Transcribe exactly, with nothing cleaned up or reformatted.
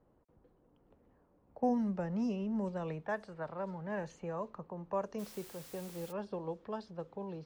Convenir modalitats de remuneració que comportin situacions irresolubles de col·lisió.